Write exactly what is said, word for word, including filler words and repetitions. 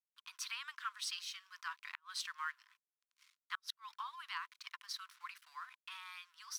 and today I'm in conversation with Doctor Alistair Martin. Now scroll all the way back to episode forty-four, and you'll